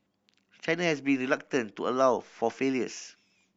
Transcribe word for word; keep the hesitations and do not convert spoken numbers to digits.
China has been reluctant to allow for failures